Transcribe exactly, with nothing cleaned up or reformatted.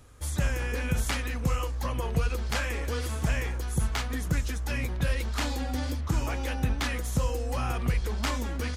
In the city where I'm from, I wear the pants. Pants. These bitches think they cool, cool. I got the dick, so I make the rules.